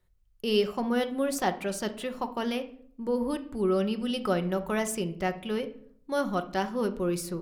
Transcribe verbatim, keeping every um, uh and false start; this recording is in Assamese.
এই সময়ত মোৰ ছাত্ৰ ছাত্ৰীসকলে বহুত পুৰণি বুলি গণ্য কৰা চিন্তাক লৈ মই হতাশ হৈ পৰিছোঁ।